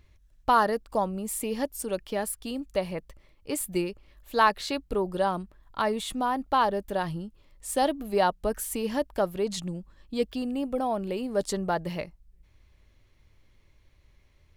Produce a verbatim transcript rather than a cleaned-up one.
ਭਾਰਤ ਕੌਮੀ ਸਿਹਤ ਸੁਰੱਖਿਆ ਸਕੀਮ ਤਹਿਤ ਇਸ ਦੇ ਫ਼ਲੈਗਸ਼ਿਪ ਪ੍ਰੋਗਰਾਮ ਆਯੁਸ਼ਮਾਨ ਭਾਰਤ ਰਾਹੀਂ ਸਰਬ ਵਿਆਪਕ ਸਿਹਤ ਕਵਰੇਜ ਨੂੰ ਯਕੀਨੀ ਬਣਾਉਣ ਲਈ ਵਚਨਬੱਧ ਹੈ।